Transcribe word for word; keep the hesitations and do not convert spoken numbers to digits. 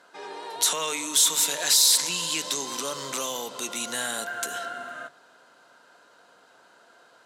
تا یوسف اصلی دوران را ببیند